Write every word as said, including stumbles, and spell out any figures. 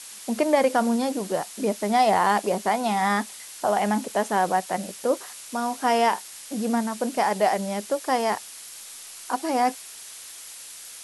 Mungkin dari kamunya juga, biasanya ya, biasanya kalau emang kita sahabatan itu mau kayak gimana pun keadaannya tuh kayak, apa ya